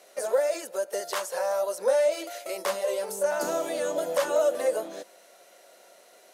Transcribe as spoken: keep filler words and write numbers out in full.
Raised, but that's just how I was made. And daddy, I'm sorry, I'm a thug nigga.